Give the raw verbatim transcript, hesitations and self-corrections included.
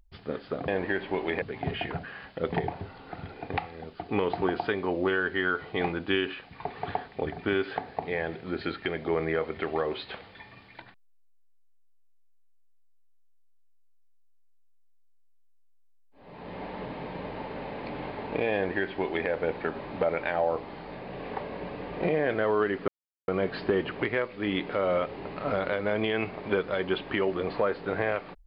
That's not, and here's what we have, big issue. Okay, it's mostly a single layer here in the dish, like this, and this is going to go in the oven to roast. And here's what we have after about an hour. And now we're ready for the next stage. We have the uh, uh, an onion that I just peeled and sliced in half.